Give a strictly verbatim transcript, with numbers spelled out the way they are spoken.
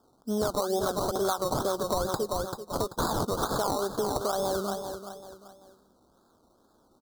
Never woman had love so devoted to passionate stars in crayon.